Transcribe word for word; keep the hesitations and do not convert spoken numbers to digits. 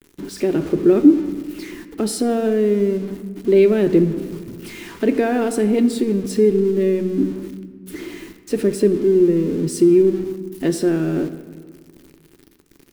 skatter på blokken, og så øh, laver jeg dem. Og det gør jeg også af hensyn til, øh, til for eksempel øh, S E O. Altså,